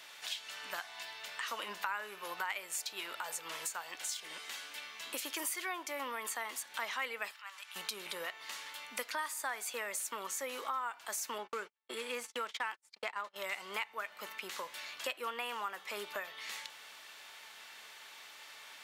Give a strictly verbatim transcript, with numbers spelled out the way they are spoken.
that how invaluable that is to you as a marine science student. If you're considering doing marine science, I highly recommend that you do do it. The class size here is small, so you are a small group. It is your chance to get out here and network with people, get your name on a paper,